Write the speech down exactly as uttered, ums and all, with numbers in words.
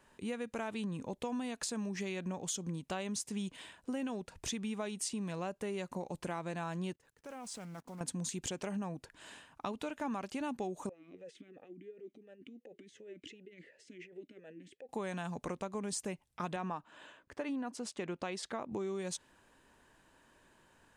Je vyprávění o tom, jak se může jedno osobní tajemství linout přibývajícími lety jako otrávená nit, která se nakonec musí přetrhnout. Autorka Martina Pouchlá ve svém audiodokumentu popisuje příběh se životem nespokojeného protagonisty Adama, který na cestě do Thajska bojuje s